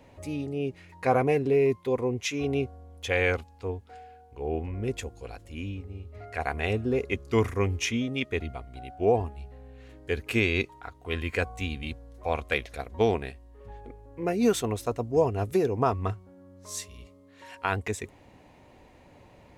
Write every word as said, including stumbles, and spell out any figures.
biscottini, caramelle e torroncini? Certo, gomme, cioccolatini, caramelle e torroncini per i bambini buoni, perché a quelli cattivi porta il carbone. Ma io sono stata buona, vero mamma? Sì, anche se